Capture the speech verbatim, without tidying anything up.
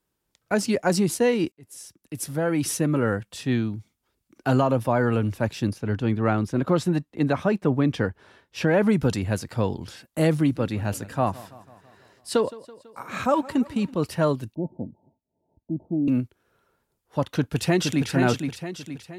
As you as you say, it's it's very similar to a lot of viral infections that are doing the rounds. And of course, in the in the height of winter, sure, everybody has a cold, everybody has a cough. So, how can people tell the difference between what could potentially turn out